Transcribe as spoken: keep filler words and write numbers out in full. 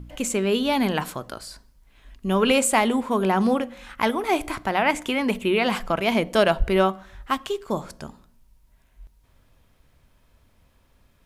que se veían en las fotos. Nobleza, lujo, glamour, algunas de estas palabras quieren describir a las corridas de toros, pero ¿a qué costo?